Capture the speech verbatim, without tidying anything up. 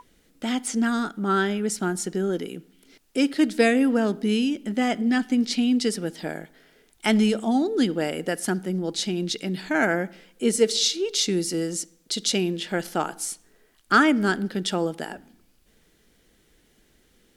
That's not my responsibility. It could very well be that nothing changes with her, and the only way that something will change in her is if she chooses to change her thoughts. I'm not in control of that.